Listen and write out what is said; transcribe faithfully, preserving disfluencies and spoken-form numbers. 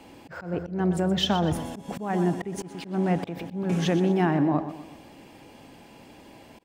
І нам залишалось буквально тридцять кілометрів, і ми вже міняємо